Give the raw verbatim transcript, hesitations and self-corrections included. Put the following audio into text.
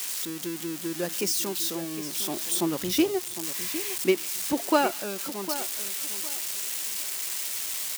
de, de, de, de la question de son, son, son origine. Mais pourquoi, euh, comment dire,